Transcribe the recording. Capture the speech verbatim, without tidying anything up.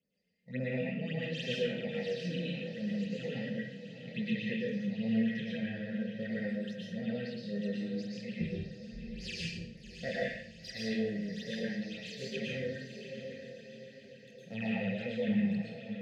And then one just said that I see, and then the time, you can take it from home to China, and then someone else's overviews. Alright, and then switch over. Ah, that's one.